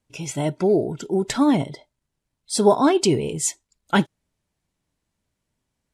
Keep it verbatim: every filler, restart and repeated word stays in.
because they're bored or tired. So what I do is, I